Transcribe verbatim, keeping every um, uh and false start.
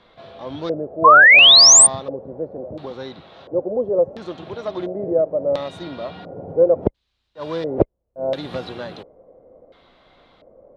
ambayo imekuwa uh, na motivation kubwa zaidi. Nakumbusha last season tulipoteza goli mbili hapa na Simba, tukaenda away uh, Rivers United.